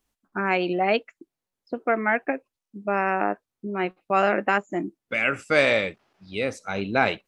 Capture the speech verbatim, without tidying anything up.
I like supermarket, but my father doesn't. Perfect. Yes, I like.